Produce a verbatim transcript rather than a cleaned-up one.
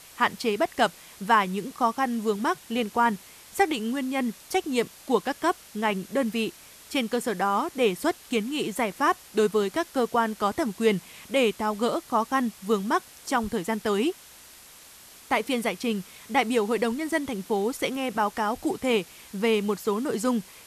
hạn chế bất cập và những khó khăn vướng mắc liên quan, xác định nguyên nhân, trách nhiệm của các cấp, ngành, đơn vị. Trên cơ sở đó, đề xuất kiến nghị giải pháp đối với các cơ quan có thẩm quyền để tháo gỡ khó khăn, vướng mắc trong thời gian tới. Tại phiên giải trình, đại biểu Hội đồng Nhân dân thành phố sẽ nghe báo cáo cụ thể về một số nội dung